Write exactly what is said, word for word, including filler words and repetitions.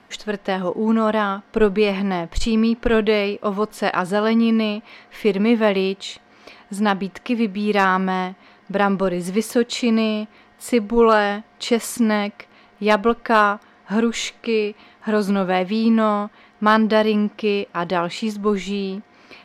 čtvrtého února proběhne přímý prodej ovoce a zeleniny firmy Velič. Z nabídky vybíráme brambory z Vysočiny, cibule, česnek, jablka, hrušky, hroznové víno, mandarinky a další zboží.